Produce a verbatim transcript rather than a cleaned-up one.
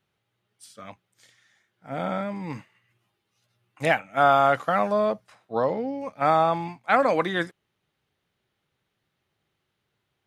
So, um, yeah, uh, Cronulla Pro. Um, I don't know. What are your